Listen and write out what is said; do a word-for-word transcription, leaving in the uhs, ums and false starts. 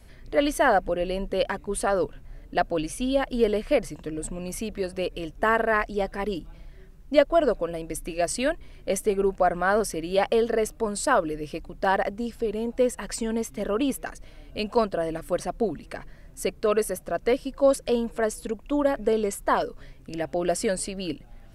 realizada por el ente acusador, la policía y el ejército en los municipios de El Tarra y Acarí. De acuerdo con la investigación, este grupo armado sería el responsable de ejecutar diferentes acciones terroristas en contra de la fuerza pública, sectores estratégicos e infraestructura del Estado y la población civil.